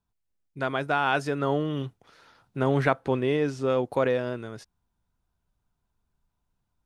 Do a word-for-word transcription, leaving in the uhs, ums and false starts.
Ainda mais da Ásia, não, não japonesa ou coreana, assim.